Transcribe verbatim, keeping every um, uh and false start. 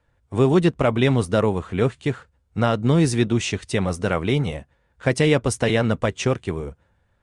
выводит проблему здоровых легких на одной из ведущих тем оздоровления, хотя я постоянно подчеркиваю,